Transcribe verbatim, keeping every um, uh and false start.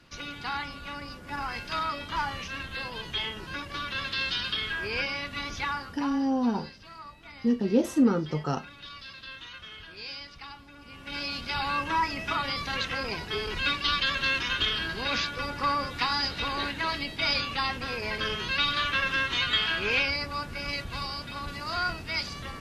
czytaj oj graj to każdyかなんかイエスマンとか